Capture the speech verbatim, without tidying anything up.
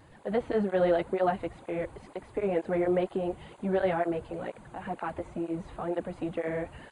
But this is really like real life experience, experience where you're making, you really are making like a hypotheses, following the procedure,